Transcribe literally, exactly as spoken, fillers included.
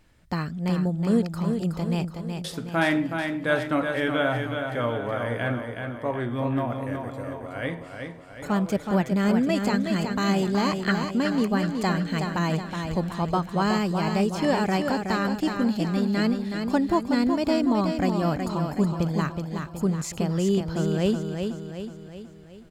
ต่างในมุมมืดของอินเทอร์เน็ต The pain does not ever go away and probably will not ever go away ความเจ็บปวดนั้นไม่จางหายไปและอาจไม่มีวันจางหายไปผมขอบอกว่าอย่าได้เชื่ออะไรก็ตามที่คุณเห็นในนั้นคนพวกนั้นไม่ได้มองประโยชน์ของคุณเป็นหลักคุณสแกลลี่เผย